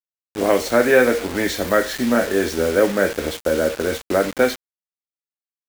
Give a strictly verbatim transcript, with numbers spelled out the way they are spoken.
L'alçària de cornisa màxima és de deu metres per a tres plantes